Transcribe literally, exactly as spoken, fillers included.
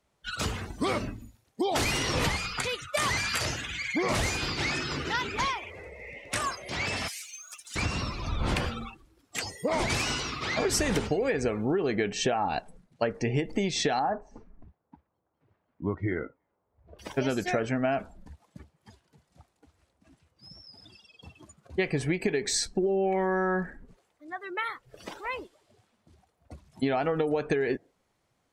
Take that! Not yet! I would say the boy is a really good shot. Like, to hit these shots. Look here. There's another yes, treasure map. Yeah, because we could explore. Another map. Great. You know, I don't know what there is.